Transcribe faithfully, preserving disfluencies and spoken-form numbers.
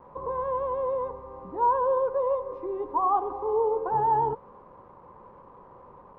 Del vincitor super